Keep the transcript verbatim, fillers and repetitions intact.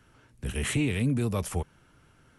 De regering wil dat voor